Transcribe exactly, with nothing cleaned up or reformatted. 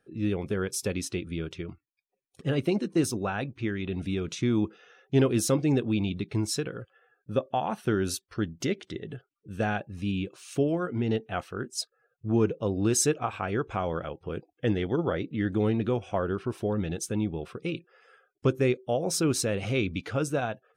you know, they're at steady state V O two. And I think that this lag period in V O two, you know, is something that we need to consider. The authors predicted that the four-minute efforts would elicit a higher power output, and they were right. You're going to go harder for four minutes than you will for eight. But they also said, hey, because that